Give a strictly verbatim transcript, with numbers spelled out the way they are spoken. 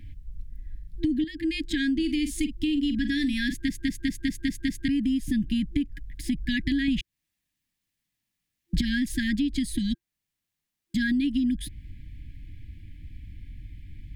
तुगलक ने चांदी दे सिक्कें गी बधाने आस्तै दी संकेतिक सिक्का ढलाई जालसाजी च सौ जाने गी नुकसान